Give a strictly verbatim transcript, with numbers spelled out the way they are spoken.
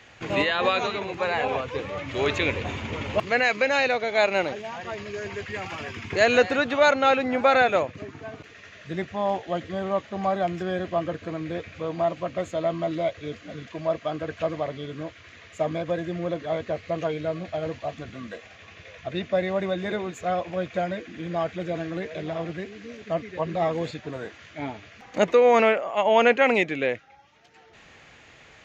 സിയാബാഗൊക്കെ മുമ്പ് ചോദിച്ചിങ്ങോട്ട് ഇവനെ ഇവനായാലൊക്കെ കാരനാണ്. എല്ലാത്തിലും ഇജ്ജ് പറഞ്ഞാലും ഇഞ്ഞും പറയാലോ. ഇതിലിപ്പോ വൈദ്യുതി ഡോക്ടർമാർ രണ്ടുപേര് പങ്കെടുക്കുന്നുണ്ട്. ബഹുമാനപ്പെട്ട സ്ഥലം എം എൽ എ അനിൽകുമാർ പങ്കെടുക്കാതെ പറഞ്ഞിരുന്നു. സമയപരിധി മൂലം അയാൾക്ക് എത്താൻ കഴിയില്ലെന്നും അയാൾ പറഞ്ഞിട്ടുണ്ട്. അപ്പോൾ ഈ പരിപാടി വലിയൊരു ഉത്സാഹമായിട്ടാണ് ഈ നാട്ടിലെ ജനങ്ങൾ എല്ലാവരും ഇത് കൊണ്ട് ആഘോഷിക്കുന്നത്. ഓനറ്റാണ് കേട്ടില്ലേ?